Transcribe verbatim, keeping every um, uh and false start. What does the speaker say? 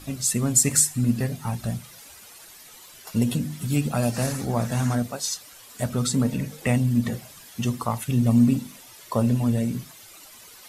Point seven six metre आता है, लेकिन ये आ जाता है वो आता है हमारे पास अप्रोक्सीमेटली टेन मीटर, जो काफ़ी लंबी कॉलम हो जाएगी।